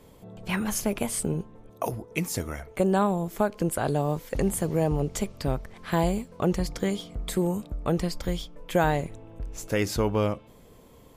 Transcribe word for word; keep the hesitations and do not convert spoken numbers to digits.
Wir haben was vergessen. Oh, Instagram. Genau, folgt uns alle auf Instagram und TikTok. Hi, unterstrich, to, unterstrich, dry. Stay sober.